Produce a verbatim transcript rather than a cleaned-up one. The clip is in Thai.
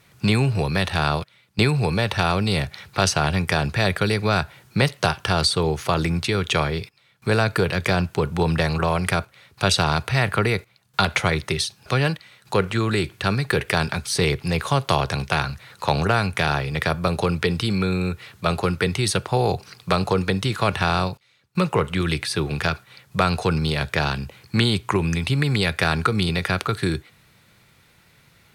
นิ้วหัวแม่เท้านิ้วหัวแม่เท้าเนี่ยภาษาทางการแพทย์เขาเรียกว่า metatarsopharyngeal joint เวลาเกิดอาการปวดบวมแดงร้อนครับภาษาแพทย์เขาเรียก arthritis เพราะฉะนั้นกรดยูริกทำให้เกิดการอักเสบในข้อต่อต่างๆของร่างกายนะครับบางคนเป็นที่มือบางคนเป็นที่สะโพกบางคนเป็นที่ข้อเท้าเมื่อกรดยูริกสูงครับบางคนมีอาการมีอีกกลุ่มหนึ่งที่ไม่มีอาการก็มีนะครับก็คือ